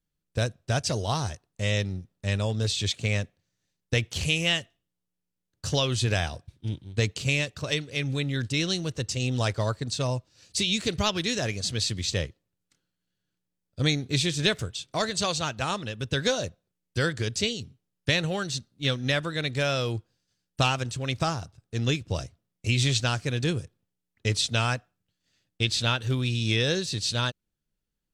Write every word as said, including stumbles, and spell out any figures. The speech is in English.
That that's a lot. And and Ole Miss just can't, they can't close it out. Mm-mm. They can't. And, and when you're dealing with a team like Arkansas, see, you can probably do that against Mississippi State. I mean, it's just a difference. Arkansas is not dominant, but they're good. They're a good team. Van Horn's, you know, never going to go five and twenty-five in league play. He's just not going to do it. It's not, it's not who he is. It's not.